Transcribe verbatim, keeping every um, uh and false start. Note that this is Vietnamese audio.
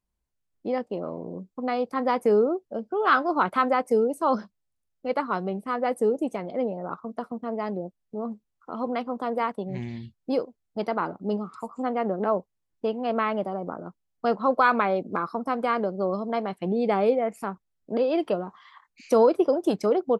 Ý là kiểu hôm nay tham gia chứ. Ừ, lúc nào cũng cứ hỏi tham gia chứ, sau người ta hỏi mình tham gia chứ thì chẳng nhẽ là mình lại bảo không, ta không tham gia được, đúng không? Hôm nay không tham gia thì Ừ. ví dụ người ta bảo là mình không, không tham gia được đâu, thế ngày mai người ta lại bảo là ngày hôm qua mày bảo không tham gia được rồi, hôm nay mày phải đi đấy là sao. Đấy kiểu là chối thì cũng chỉ chối được một